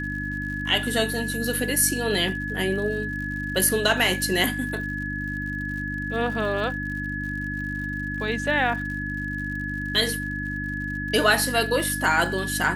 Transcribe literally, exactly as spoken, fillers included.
É que os jogos antigos ofereciam, né? Aí não... Parece que não dá match, né? Aham. Uhum. Pois é. Mas eu acho que vai gostar do Uncharted.